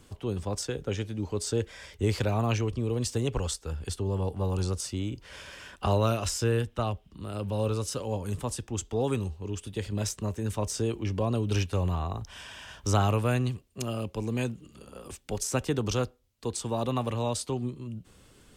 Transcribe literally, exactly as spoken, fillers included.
tu inflaci, takže ty důchodci, jejich reálná životní úroveň stejně poroste i s touhle valorizací, ale asi ta valorizace o inflaci plus polovinu růstu těch mezd nad inflaci už byla neudržitelná. Zároveň podle mě v podstatě dobře to, co vláda navrhla s tou